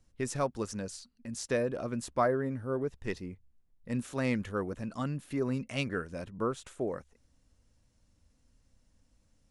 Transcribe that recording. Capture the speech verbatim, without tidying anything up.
His helplessness, instead of inspiring her with pity, inflamed her with an unfeeling anger that burst forth